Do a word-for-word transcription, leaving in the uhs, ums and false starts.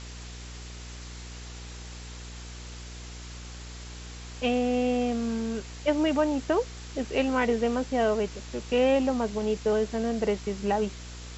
Em, es muy bonito, es, el mar es demasiado bello. Creo que lo más bonito de San Andrés es la vista.